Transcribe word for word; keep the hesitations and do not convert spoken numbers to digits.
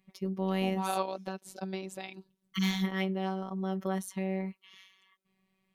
two boys. Wow, that's amazing. I know. Allah bless her.